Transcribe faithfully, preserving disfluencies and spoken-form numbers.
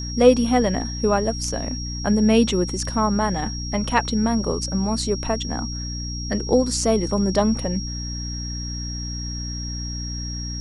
Lady Helena, who I love so, and the Major with his calm manner, and Captain Mangles and Monsieur Paganel, and all the sailors on the Duncan.